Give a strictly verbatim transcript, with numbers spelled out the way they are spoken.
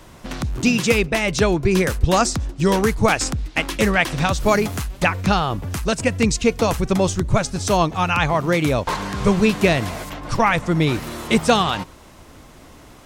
D J Bad Joe will be here, plus your requests at interactive house party dot com. Let's get things kicked off with the most requested song on iHeartRadio. The Weeknd, Cry For Me. It's on.